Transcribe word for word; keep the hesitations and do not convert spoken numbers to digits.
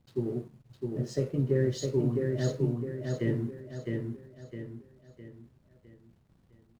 school, school, and secondary, secondary, secondary, and and and and